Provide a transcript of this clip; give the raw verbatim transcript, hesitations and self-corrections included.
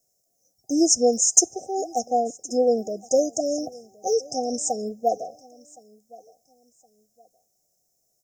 These winds typically occur during the daytime in calm sunny weather.